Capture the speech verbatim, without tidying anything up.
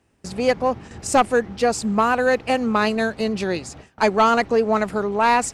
His vehicle suffered just moderate and minor injuries. Ironically, one of her last